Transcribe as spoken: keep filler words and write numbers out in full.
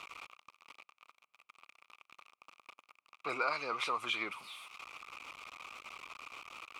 الاهلي يا باشا، مفيش غيره.